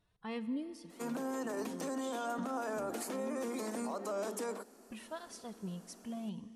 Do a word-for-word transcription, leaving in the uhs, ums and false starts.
I have news of you. But first let me explain.